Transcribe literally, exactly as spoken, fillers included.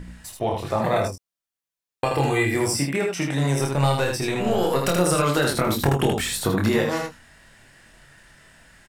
спорта, там раз. Потом и велосипед чуть ли не законодателем. Ну, тогда зарождается прям спортобщество, где